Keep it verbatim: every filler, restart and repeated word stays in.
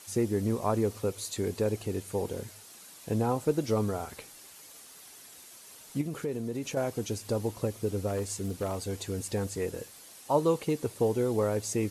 Save your new audio clips to a dedicated folder. And now for the drum rack. You can create a MIDI track or just double-click the device in the browser to instantiate it. I'll locate the folder where I've saved